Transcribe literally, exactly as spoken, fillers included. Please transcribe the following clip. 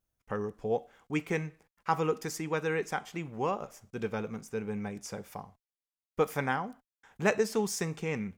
Pro report, we can have a look to see whether it's actually worth the developments that have been made so far. But for now, let this all sink in